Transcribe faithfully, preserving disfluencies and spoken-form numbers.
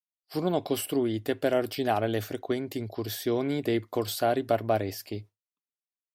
Furono costruite per arginare le frequenti incursioni dei corsari barbareschi.